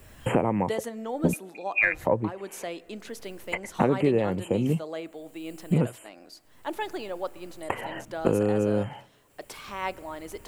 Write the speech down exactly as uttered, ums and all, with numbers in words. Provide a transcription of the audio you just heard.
There's an enormous lot of, I would say, interesting things hiding underneath the label the Internet of Things. And frankly, you know, what the Internet of Things does as a, a tagline is it